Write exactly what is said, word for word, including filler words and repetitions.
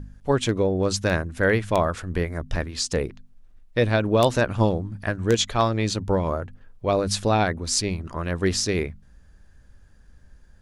Portugal was then very far from being a petty state. It had wealth at home and rich colonies abroad, while its flag was seen on every sea.